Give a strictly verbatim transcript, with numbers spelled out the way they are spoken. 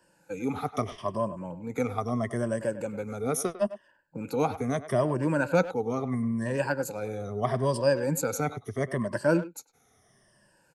يوم حتى الحضانه، ما هو كان الحضانه كده اللي هي كانت جنب المدرسه. كنت رحت هناك اول يوم، انا فاكره برغم ان هي حاجه صغيره، واحد وهو صغير بينسى، بس انا كنت فاكر ما دخلت